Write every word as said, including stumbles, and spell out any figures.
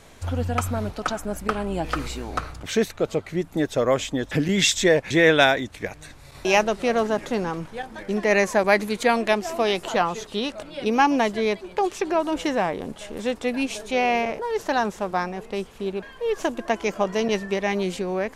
Który teraz mamy, to czas na zbieranie jakich ziół? Wszystko, co kwitnie, co rośnie, liście, ziela i kwiaty. Ja dopiero zaczynam interesować, wyciągam swoje książki i mam nadzieję tą przygodą się zająć. Rzeczywiście no jest lansowane w tej chwili i sobie takie chodzenie, zbieranie ziółek.